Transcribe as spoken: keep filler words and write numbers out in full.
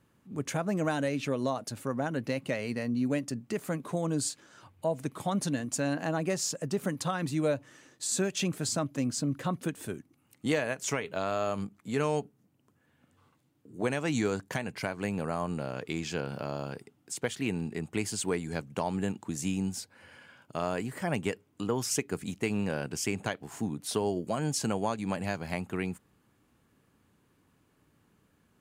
were traveling around Asia a lot for around a decade, and you went to different corners of the continent. Uh, and I guess at different times you were searching for something, some comfort food. Yeah, that's right. Um, you know, whenever you're kind of traveling around uh, Asia, uh, especially in, in places where you have dominant cuisines, uh, you kind of get a little sick of eating uh, the same type of food. So once in a while, you might have a hankering